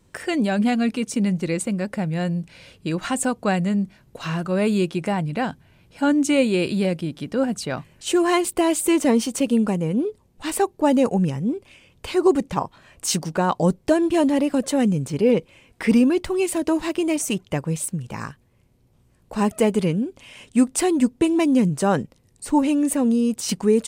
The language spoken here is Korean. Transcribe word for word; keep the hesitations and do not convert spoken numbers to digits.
큰 영향을 끼치는 지를 생각하면 이 화석과는 과거의 얘기가 아니라 현재의 이야기이기도 하죠. 슈한 스타스 전시책임관은 화석관에 오면 태고부터 지구가 어떤 변화를 거쳐왔는지를 그림을 통해서도 확인할 수 있다고 했습니다. 과학자들은 육천육백만 년 전 소행성이 지구에